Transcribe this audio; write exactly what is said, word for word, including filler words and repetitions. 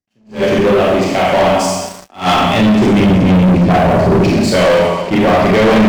to build out these hackathons um, and to maintain these hackathon solutions. So people have to go in,